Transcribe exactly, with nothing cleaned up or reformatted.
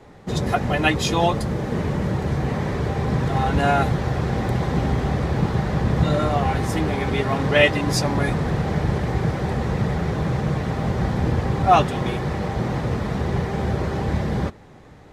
Just cut my night short. And uh, uh, I think I'm going to be around Reading somewhere. I'll do me.